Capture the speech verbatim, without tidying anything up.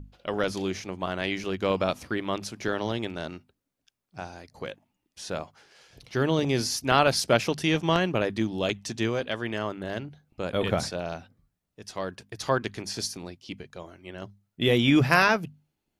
a resolution of mine. I usually go about three months of journaling and then I quit. So journaling is not a specialty of mine, but I do like to do it every now and then. But okay. it's uh, it's hard. It's hard to consistently keep it going. You know. Yeah, you have